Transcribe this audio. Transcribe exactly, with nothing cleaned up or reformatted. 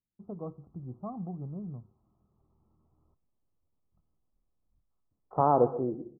O que você gosta de pedir? Só hambúrguer mesmo? Cara, assim,